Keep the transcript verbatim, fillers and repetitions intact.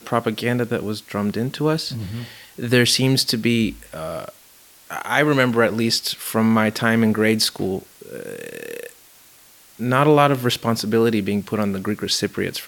propaganda that was drummed into us. Mm-hmm. There seems to be, uh, I remember at least from my time in grade school, uh, not a lot of responsibility being put on the Greek Cypriots